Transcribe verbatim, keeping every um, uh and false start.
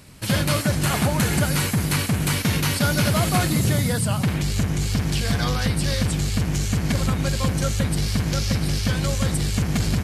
Generated, coming on minimal to beat, the beat is generated.